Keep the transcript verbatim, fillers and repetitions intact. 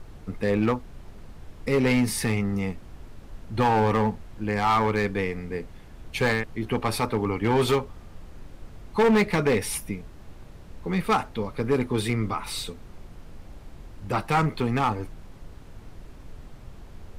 mantello e le insegne d'oro, le auree bende, cioè il tuo passato glorioso. Come cadesti? Come hai fatto a cadere così in basso, da tanto in alto?